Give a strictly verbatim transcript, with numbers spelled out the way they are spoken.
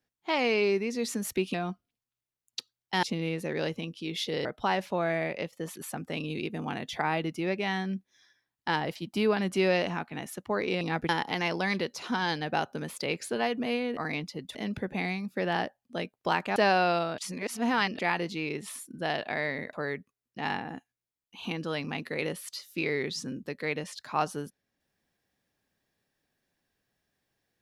hey, these are some speaking opportunities I really think you should apply for if this is something you even want to try to do again. Uh, if you do want to do it, how can I support you? Uh, and I learned a ton about the mistakes that I'd made oriented in preparing for that like blackout. So just some strategies that are toward uh, handling my greatest fears and the greatest causes